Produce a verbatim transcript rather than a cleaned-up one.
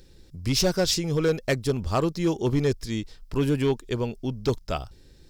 বিশাখা সিং হলেন একজন ভারতীয় অভিনেত্রী, প্রযোজক এবং উদ্যোক্তা।